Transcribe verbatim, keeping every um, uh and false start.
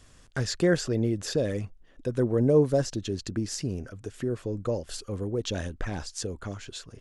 I scarcely need say that there were no vestiges to be seen of the fearful gulfs over which I had passed so cautiously.